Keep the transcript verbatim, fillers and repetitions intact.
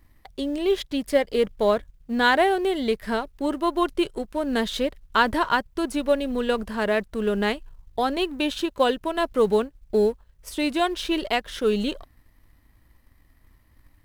English teacher এর পর নারায়ণের লেখা পূর্ববর্তী উপন্যাসের আধা আত্মজীবনীমূলক ধারার তুলনায় অনেক বেশি কল্পনাপ্রবণ ও সৃজনশীল এক শৈলী।